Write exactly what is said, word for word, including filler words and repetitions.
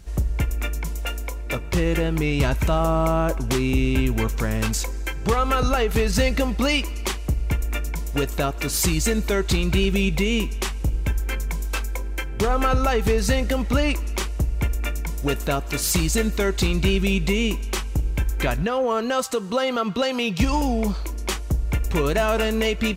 Epitome, I thought we were friends. Bro, my life is incomplete without the season thirteen D V D. Bro, my life is incomplete without the season thirteen D V D. Got no one else to blame, I'm blaming you. Put out an A P